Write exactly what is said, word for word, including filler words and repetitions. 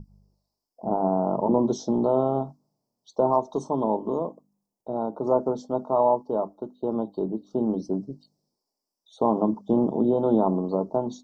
Ee, onun dışında işte hafta sonu oldu. Ee, kız arkadaşımla kahvaltı yaptık, yemek yedik, film izledik. Sonra bugün yeni uyandım zaten.